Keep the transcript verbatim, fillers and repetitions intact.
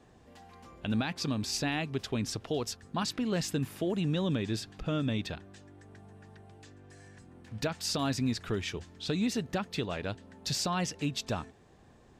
And the maximum sag between supports must be less than forty millimeters per metre. Duct sizing is crucial, so use a ductulator to size each duct.